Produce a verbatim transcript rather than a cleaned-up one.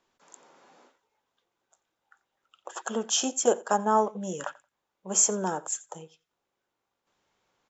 включите канал мир восемнадцатый